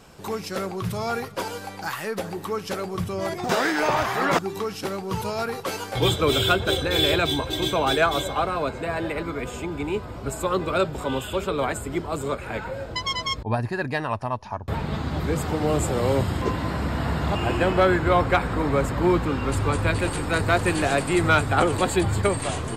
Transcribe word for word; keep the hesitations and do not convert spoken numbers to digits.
كشري ابو طارق، احب كشري ابو طارق، احب كشري ابو طارق. بص لو دخلت هتلاقي العلب محطوطه وعليها اسعارها، وهتلاقي اقل علبه ب عشرين جنيه، بس هو عنده علب ب خمستاشر لو عايز تجيب اصغر حاجه. وبعد كده رجعنا على طلعت حرب. ديسكو مصر اهو. قدام بقى بيبيعوا كحك وبسكوت، والبسكوتات بتاعت اللي قديمه، تعالوا نخش نشوفها.